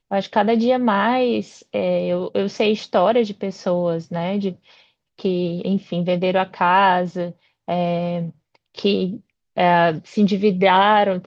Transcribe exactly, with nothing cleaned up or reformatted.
Acho que cada dia mais é, eu, eu sei histórias de pessoas, né, de, que, enfim, venderam a casa, é, que é, se endividaram,